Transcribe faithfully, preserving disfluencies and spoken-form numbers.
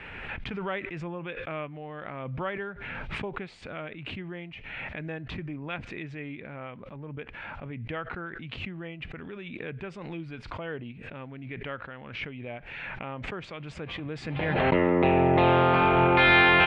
To the right is a little bit uh, more uh, brighter focused uh, E Q range, and then to the left is a uh, a little bit of a darker E Q range, but it really uh, doesn't lose its clarity uh, when you get darker. I want to show you that. Um, first, I'll just let you listen here.